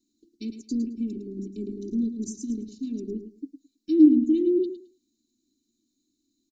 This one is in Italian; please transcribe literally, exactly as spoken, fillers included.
Hector Herman e Maria Cristina Harwick hanno entrambi